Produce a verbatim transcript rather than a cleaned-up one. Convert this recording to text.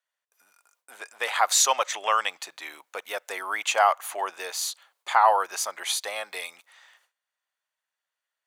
th- they have so much learning to do, but yet they reach out for this power, this understanding,